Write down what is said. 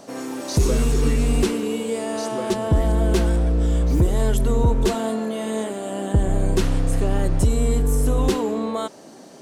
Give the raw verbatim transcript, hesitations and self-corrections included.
Между планет сходить с ума.